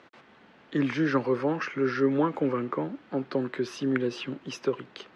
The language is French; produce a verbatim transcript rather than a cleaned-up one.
Il juge en revanche le jeu moins convaincant en tant que simulation historique.